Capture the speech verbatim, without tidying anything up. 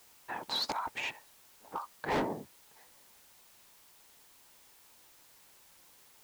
I have to stop shit. Fuck.